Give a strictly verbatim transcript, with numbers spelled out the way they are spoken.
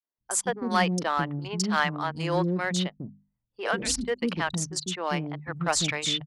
A sudden light dawned meantime on the old merchant. He understood the Countess's joy and her prostration.